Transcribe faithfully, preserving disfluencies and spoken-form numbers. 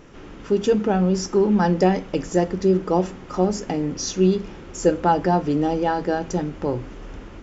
Fuchun Primary School, Mandai Executive Golf Course and Sri Senpaga Vinayagar Temple